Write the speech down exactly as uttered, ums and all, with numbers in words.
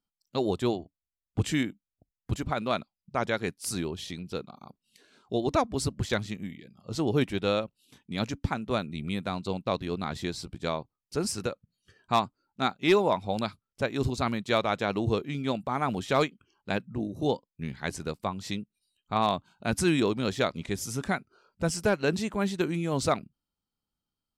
那我就不去不去判断了，大家可以自由心证啊。我我倒不是不相信预言，而是我会觉得你要去判断里面当中到底有哪些是比较真实的。好，那也有网红呢，在 YouTube 上面教大家如何运用巴纳姆效应来虏获女孩子的芳心。好，呃，至于有没有效，你可以试试看。但是在人际关系的运用上，